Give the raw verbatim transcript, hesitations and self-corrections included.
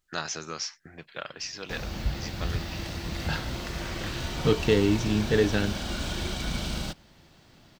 No, esas dos, Depredadores y Soledad, principalmente. Ok, sí, interesante.